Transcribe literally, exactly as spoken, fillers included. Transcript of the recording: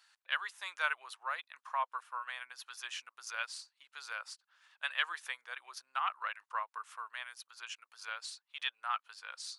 Everything that it was right and proper for a man in his position to possess, he possessed, and everything that it was not right and proper for a man in his position to possess, he did not possess.